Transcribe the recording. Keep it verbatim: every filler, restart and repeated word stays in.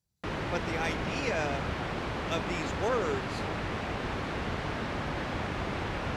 But the idea of these words